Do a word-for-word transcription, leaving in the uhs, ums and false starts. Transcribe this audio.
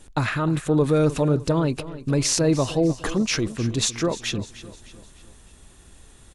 A handful of earth on a dike may save a whole country from destruction.